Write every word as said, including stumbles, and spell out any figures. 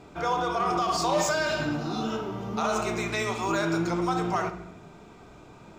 प्यो दे मरण दा अफसोस है। अर्ज की नहीं हुजूर है तो कलमा जो पढ़